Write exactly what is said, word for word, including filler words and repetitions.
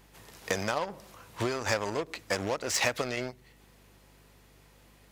And now we'll have a look at what is happening